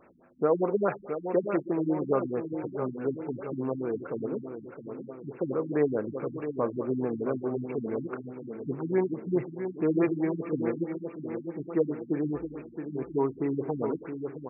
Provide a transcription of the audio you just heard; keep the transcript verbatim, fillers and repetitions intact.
Ben burada çok kesinlikle konuşulmaları kadarı. Bu kadar buraya geldik. Çok fazla bilmemeden bunu düşünüyorduk. Bugün iki devlet yönü düşünüyorduk. Türkiye'de istediğimiz o şeyi yapamadık.